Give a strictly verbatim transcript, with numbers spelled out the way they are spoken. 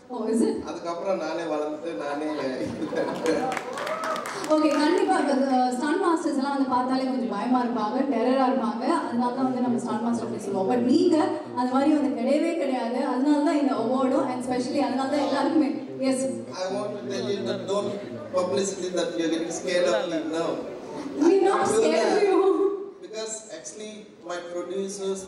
Oh, is it? அதுக்கப்புறம் நானே வளர்ந்து நானே ஓகே கண்டிப்பா ஸ்டன் மாஸ்டர்ஸ் எல்லாம் வந்து பார்த்தாலே கொஞ்சம் பயமா இருப்பாங்க டெரரா இருப்பாங்க அதனால தான் வந்து நம்ம ஸ்டன் மாஸ்டர் அப்படி சொல்லுவோம் பட் நீங்க அந்த மாதிரி வந்து கிடையவே கிடையாது அதனால தான் இந்த அவார்டும் அண்ட் ஸ்பெஷலி அதனால தான் எல்லாருமே S I want to tell you that don't publicity that you are getting scared of me now. We not scared of you because actually my producers